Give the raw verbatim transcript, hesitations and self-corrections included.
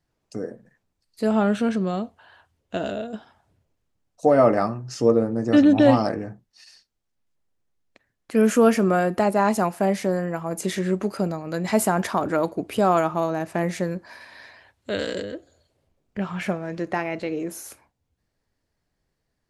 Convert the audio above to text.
对，就好像说什么，呃，霍耀良说的那叫什么话对对对，来着？就是说什么大家想翻身，然后其实是不可能的，你还想炒着股票然后来翻身，呃，然后什么就大概这个意思。